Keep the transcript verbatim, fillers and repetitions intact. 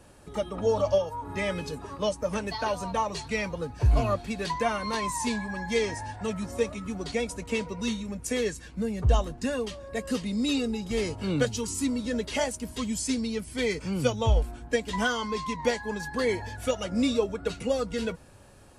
Cut the water off, damaging. Lost a hundred thousand dollars gambling. R I P to die, and I ain't seen you in years. Know you thinking you a gangster, can't believe you in tears. Million dollar deal, that could be me in the year. Mm. Bet you'll see me in the casket before you see me in fear. Mm. Fell off, thinking how I'ma get back on his bread. Felt like Neo with the plug in the